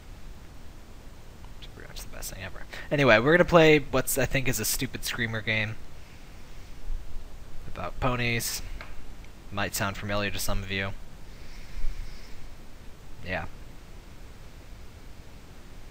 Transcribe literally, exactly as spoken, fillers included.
Which is pretty much the best thing ever. Anyway, we're gonna play what's I think is a stupid screamer game about ponies. Might sound familiar to some of you. Yeah.